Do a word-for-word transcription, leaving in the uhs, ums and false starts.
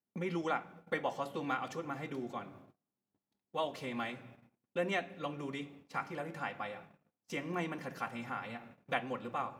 ไม่รู้ล่ะไปบอกคอสตูมมาเอาชุดมาให้ดูก่อนว่าโอเคไหมแล้วเนี่ยลองดูดิฉากที่แล้วที่ถ่ายไปอ่ะเสียงไมค์มันขาดขาดหายหายอ่ะแบตหมดหรือเปล่า